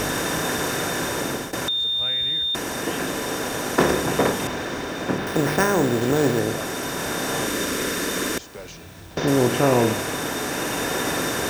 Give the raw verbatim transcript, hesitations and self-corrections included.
He's a pioneer. The sound is amazing. Special. Little child.